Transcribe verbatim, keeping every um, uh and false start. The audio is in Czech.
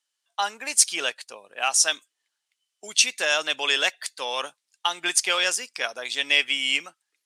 anglický lektor. Já jsem učitel neboli lektor anglického jazyka, takže nevím,